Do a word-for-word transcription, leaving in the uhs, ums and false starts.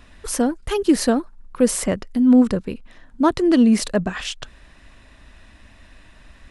"Sir, thank you, sir," Chris said and moved away, not in the least abashed.